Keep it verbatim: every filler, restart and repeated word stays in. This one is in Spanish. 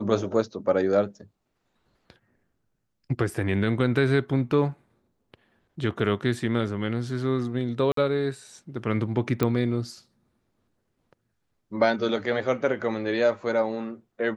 un presupuesto para ayudarte. Pues teniendo en cuenta ese punto, yo creo que sí, más o menos esos mil dólares, de pronto un poquito menos. Va, entonces lo que mejor te recomendaría fuera un Airbnb